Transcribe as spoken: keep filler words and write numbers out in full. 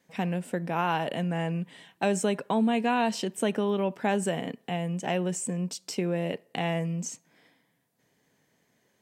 kind of forgot. And then I was like, oh my gosh, it's like a little present. And I listened to it, and